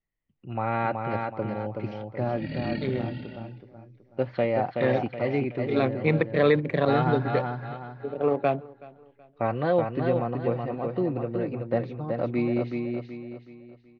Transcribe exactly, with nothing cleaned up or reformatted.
mat, nggak ketemu fisika gitu gitu kan. Terus kayak fisika aja gitu. Bilang integral integralnya sudah tidak diperlukan. Karena waktu zaman aku S M A tuh benar-benar intens banget abis